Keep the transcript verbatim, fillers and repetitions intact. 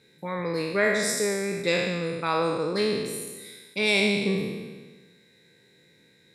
formally register, definitely follow the links, and you can